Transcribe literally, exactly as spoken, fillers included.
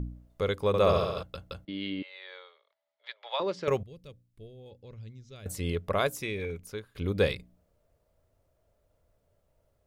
перекладали. І відбувалася робота по організації праці цих людей.